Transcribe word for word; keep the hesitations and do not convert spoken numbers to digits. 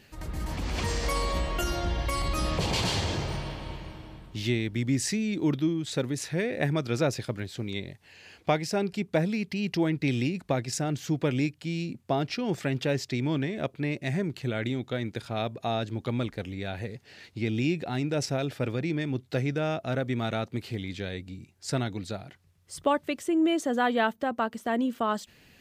ये BBC Urdu service है। अहमद रजा से खबरें सुनिए। पाकिस्तान की पहली T twenty league Pakistan super league की पांचों फ्रेंचाइज टीमों ने अपने अहम खिलाड़ियों का इंतखाब आज मुकम्मल कर लिया है। ये लीग आइंदा साल फरवरी में मुत्तहिदा अरब इमारात में खेली जाएगी। सना गुलजार। स्पॉट फिक्सिंग में सजा याफ्ता पाकिस्तानी फास्ट